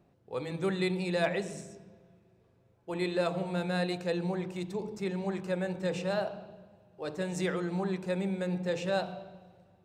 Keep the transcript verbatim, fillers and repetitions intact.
ومن ذل إلى عز. قل اللهم مالك الملك تؤتي الملك من تشاء وتنزع الملك ممن تشاء